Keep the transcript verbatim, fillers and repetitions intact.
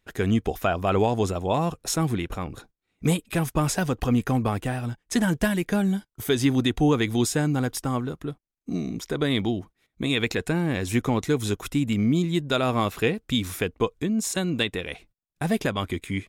reconnu pour faire valoir vos avoirs sans vous les prendre. Mais quand vous pensez à votre premier compte bancaire, tu sais, dans le temps à l'école, là, vous faisiez vos dépôts avec vos scènes dans la petite enveloppe. Là. Hum, c'était bien beau. Mais avec le temps, ce vieux compte-là vous a coûté des milliers de dollars en frais, puis vous ne faites pas une scène d'intérêt. Avec la Banque Q,